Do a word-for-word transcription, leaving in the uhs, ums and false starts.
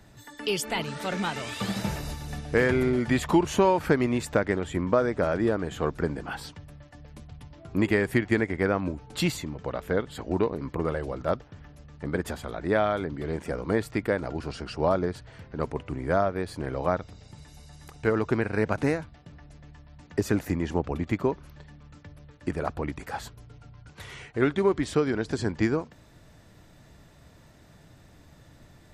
Estar informado. El discurso feminista que nos invade cada día me sorprende más. Ni que decir tiene que queda muchísimo por hacer, seguro, en pro de la igualdad, en brecha salarial, en violencia doméstica, en abusos sexuales, en oportunidades, en el hogar. Pero lo que me repatea es el cinismo político y de las políticas. El último episodio en este sentido